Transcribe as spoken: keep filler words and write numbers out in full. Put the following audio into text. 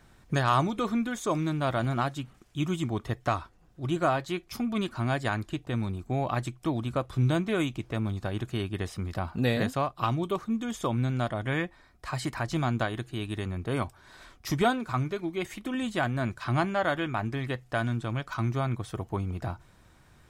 네, 아무도 흔들 수 없는 나라는 아직 이루지 못했다. 우리가 아직 충분히 강하지 않기 때문이고 아직도 우리가 분단되어 있기 때문이다. 이렇게 얘기를 했습니다. 네. 그래서 아무도 흔들 수 없는 나라를 다시 다짐한다. 이렇게 얘기를 했는데요. 주변 강대국에 휘둘리지 않는 강한 나라를 만들겠다는 점을 강조한 것으로 보입니다.